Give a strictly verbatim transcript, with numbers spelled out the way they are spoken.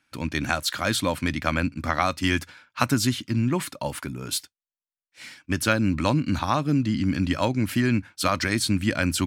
und den Herz-Kreislauf-Medikamenten parat hielt, hatte sich in Luft aufgelöst. Mit seinen blonden Haaren, die ihm in die Augen fielen, sah Jason wie ein zu